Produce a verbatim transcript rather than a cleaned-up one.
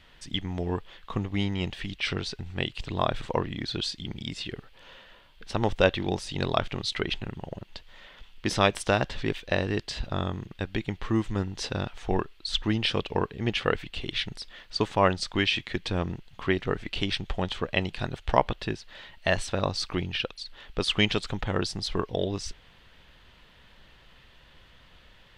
even more convenient features and make the life of our users even easier. Some of that you will see in a live demonstration in a moment. Besides that, we have added um, a big improvement uh, for screenshot or image verifications. So far in Squish you could um, create verification points for any kind of properties as well as screenshots. But screenshots comparisons were always